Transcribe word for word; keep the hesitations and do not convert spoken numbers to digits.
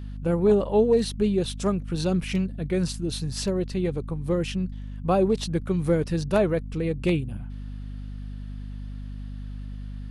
There will always be a strong presumption against the sincerity of a conversion by which the convert is directly a gainer.